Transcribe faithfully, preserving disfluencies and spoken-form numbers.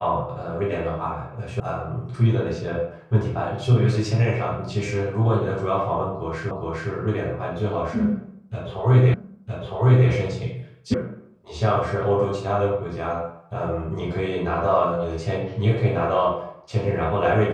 到呃瑞典的话，呃需呃注意的那些问题吧。就尤其签证上，其实如果你的主要访问国是国是瑞典的话，你最好是嗯呃从瑞典呃从瑞典申请。你像是欧洲其他的国家，嗯，你可以拿到你的签，你也可以拿到签证，然后来瑞